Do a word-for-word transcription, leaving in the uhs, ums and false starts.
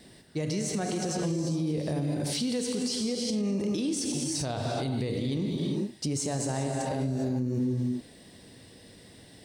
Ja, dieses Mal geht es um die ähm, viel diskutierten E-Scooter in Berlin, die es ja seit ähm,